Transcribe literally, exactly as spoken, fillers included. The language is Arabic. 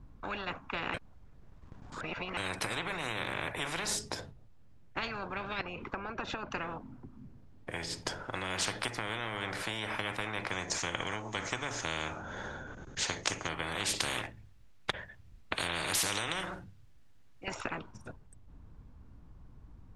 اقول لك هي فين؟ آه، تقريبا آه، ايفرست. ايوه برافو عليك، طب ما انت شاطر اهو. قشطة، انا شكيت ما بينها وبين في حاجة تانية كانت في اوروبا كده، ف شكيت ما بينها. قشطة يعني. آه، اسأل انا. اسال.